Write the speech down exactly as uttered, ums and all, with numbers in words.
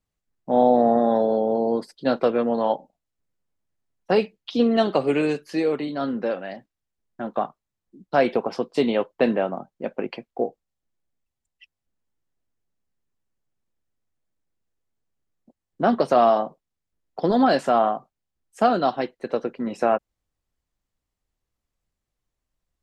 おー、好きな食べ物。最近なんかフルーツ寄りなんだよね。なんか、タイとかそっちに寄ってんだよな。やっぱり結構。なんかさ、この前さ、サウナ入ってた時にさ、